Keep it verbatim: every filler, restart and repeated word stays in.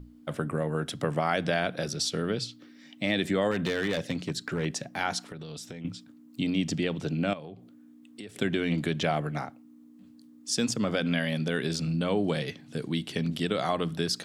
for Grover to provide that as a service. And if you are a dairy, I think it's great to ask for those things. You need to be able to know if they're doing a good job or not. Since I'm a veterinarian, there is no way that we can get out of this